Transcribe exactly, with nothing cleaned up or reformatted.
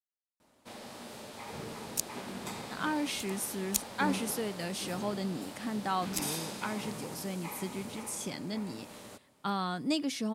二十岁二十岁的时候的你看到比如二十九岁你辞职之前的你呃，那个时候